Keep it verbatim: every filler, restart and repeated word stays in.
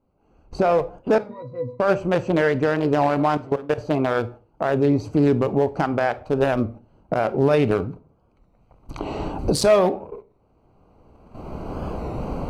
So this was his first missionary journey. The only ones we're missing are, are these few, but we'll come back to them uh, later. So